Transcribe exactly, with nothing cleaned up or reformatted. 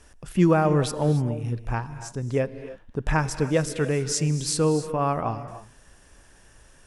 A few hours only had passed, and yet the past of yesterday seemed so far off.